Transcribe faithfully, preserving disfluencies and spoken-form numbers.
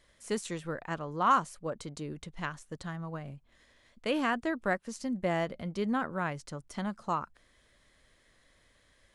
Sisters were at a loss what to do to pass the time away. They had their breakfast in bed and did not rise till ten o'clock.